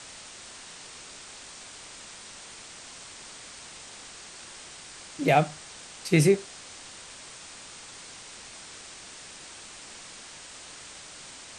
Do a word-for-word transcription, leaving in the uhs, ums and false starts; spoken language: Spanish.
Ya, sí, sí.